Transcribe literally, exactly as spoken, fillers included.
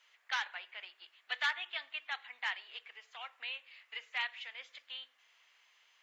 कार्रवाई करेगी। बता दें कि अंकिता भंडारी एक रिसोर्ट में रिसेप्शनिस्ट की